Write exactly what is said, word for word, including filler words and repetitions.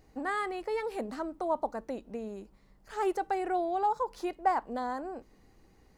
หน้านี้ก็ยังเห็นทำตัวปกติดีใครจะไปรู้แล้วเขาคิดแบบนั้น